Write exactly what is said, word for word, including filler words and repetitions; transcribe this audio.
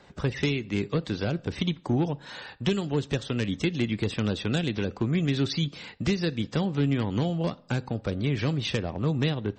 préfet des Hautes-Alpes, Philippe Cour, de nombreuses personnalités de l'éducation nationale et de la commune, mais aussi des habitants venus en nombre accompagner Jean-Michel Arnaud, maire de